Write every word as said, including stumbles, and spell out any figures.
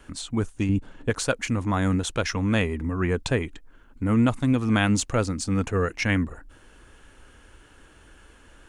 with the exception of my own especial maid, Maria Tate, know nothing of the man's presence in the turret chamber.